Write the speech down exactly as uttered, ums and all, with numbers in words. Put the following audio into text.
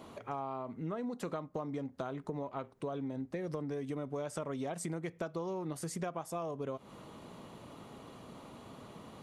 Uh, no hay mucho campo ambiental como actualmente donde yo me pueda desarrollar, sino que está todo, no sé si te ha pasado, pero